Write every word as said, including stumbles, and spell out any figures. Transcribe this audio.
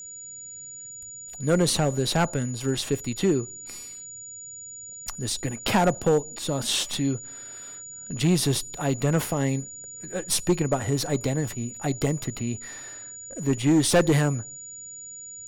Notice how this happens, verse fifty-two. This is going to catapult us to Jesus identifying, uh, speaking about his identity. Identity. The Jews said to him,